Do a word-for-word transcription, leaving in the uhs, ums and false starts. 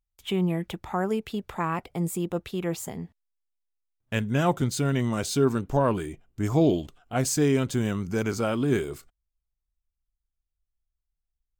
Junior to Parley P. Pratt and Ziba Peterson. And now concerning my servant Parley, behold, I say unto him that as I live,